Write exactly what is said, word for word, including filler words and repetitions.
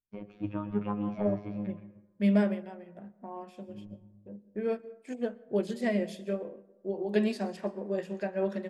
些体重就比较明显的些性病。明白，明白，明白。哦，是的，是的，对，因为就是我之前也是就，我我跟你想的差不多，我也是，我感觉我肯定